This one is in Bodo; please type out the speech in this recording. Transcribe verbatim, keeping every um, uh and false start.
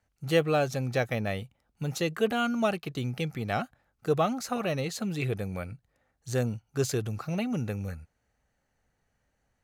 जेब्ला जों जागायनाय मोनसे गोदान मार्केटिं केम्पेइना गोबां सावरायनाय सोमजिहोदोंमोन, जों गोसो दुंखांनाय मोनदोंमोन।